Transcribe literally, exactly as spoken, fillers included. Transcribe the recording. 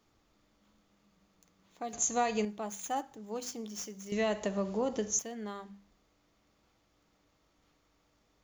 фольксваген пассат восемьдесят девятого года цена